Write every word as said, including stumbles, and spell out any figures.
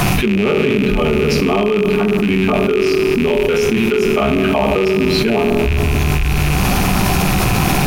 Im nördlichen Teil des Mare Tranquillitatis, nordwestlich des kleinen Kraters Lucian.